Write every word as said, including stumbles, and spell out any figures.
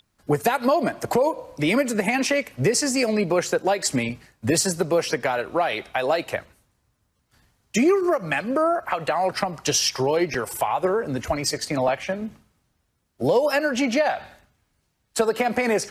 With that moment, the quote, the image of the handshake, this is the only Bush that likes me. This is the Bush that got it right. I like him. Do you remember how Donald Trump destroyed your father in the twenty sixteen election? Low energy jab. So the campaign is,